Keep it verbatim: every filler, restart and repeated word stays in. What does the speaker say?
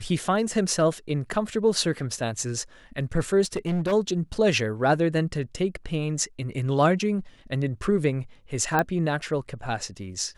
he finds himself in comfortable circumstances and prefers to indulge in pleasure rather than to take pains in enlarging and improving his happy natural capacities.